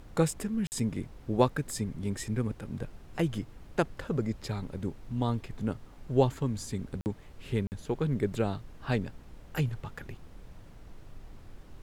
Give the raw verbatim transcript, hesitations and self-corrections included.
ꯀꯁꯇꯃꯔꯁꯤꯡꯒꯤ ꯋꯥꯀꯠꯁꯤꯡ ꯌꯦꯡꯁꯤꯟꯕ ꯃꯇꯝꯗ ꯑꯩꯒꯤ ꯇꯞꯊꯕꯒꯤ ꯆꯥꯡ ꯑꯗꯨ ꯃꯥꯡꯈꯤꯗꯨꯅ ꯋꯥꯐꯝꯁꯤꯡ ꯑꯗꯨ ꯍꯦꯟꯅ ꯁꯣꯛꯍꯟꯒꯗ꯭ꯔꯥ ꯍꯥꯏꯅ ꯑꯩꯅ ꯄꯥꯈꯠꯂꯤ꯫